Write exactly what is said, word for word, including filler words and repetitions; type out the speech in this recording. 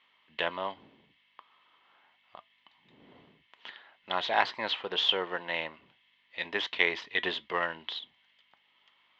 demo. Now it's asking us for the server name. In this case, it is Burns.